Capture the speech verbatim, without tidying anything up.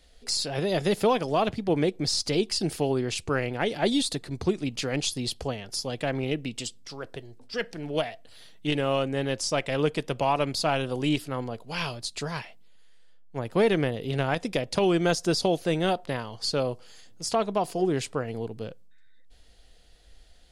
I think I feel like a lot of people make mistakes in foliar spraying. I, I used to completely drench these plants. Like, I mean, it'd be just dripping, dripping wet, you know, and then it's like I look at the bottom side of the leaf and I'm like, wow, it's dry. I'm like, wait a minute, you know, I think I totally messed this whole thing up now. So let's talk about foliar spraying a little bit.